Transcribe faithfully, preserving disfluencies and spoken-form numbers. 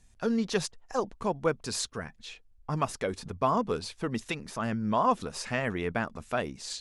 only just help cobweb to scratch. I must go to the barber's, for methinks I am marvellous hairy about the face.